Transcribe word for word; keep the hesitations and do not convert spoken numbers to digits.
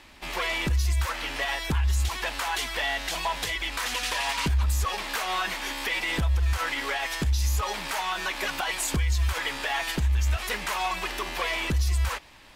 way that she's working that, I just want that body bad. Come on baby, bring it back. I'm so gone, faded off a thirty rack. She's so on like a light switch, burning back. There's nothing wrong with the way that she's working.